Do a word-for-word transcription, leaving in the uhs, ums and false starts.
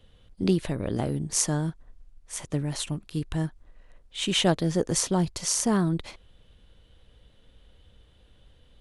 "Leave her alone, sir," said the restaurant-keeper. "She shudders at the slightest sound.